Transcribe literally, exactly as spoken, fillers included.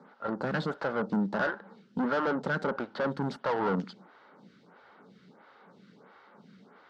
Encara s'estava pintant i vam entrar trepitjant uns taulons.